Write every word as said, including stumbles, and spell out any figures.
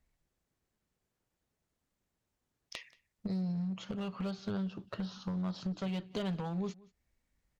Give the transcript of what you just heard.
음, 제발 그랬으면 좋겠어. 나 진짜 얘 때문에 너무